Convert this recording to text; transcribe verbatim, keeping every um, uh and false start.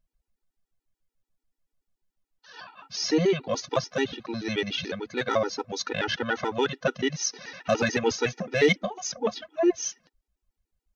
Sei, eu gosto bastante, inclusive, N X é muito legal essa música, eu acho que é a minha favorita deles. Razões e Emoções também, nossa, eu gosto demais.